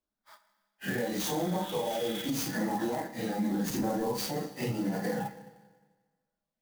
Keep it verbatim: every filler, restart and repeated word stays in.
Realizó un doctorado en física nuclear en la Universidad de Oxford, en Inglaterra.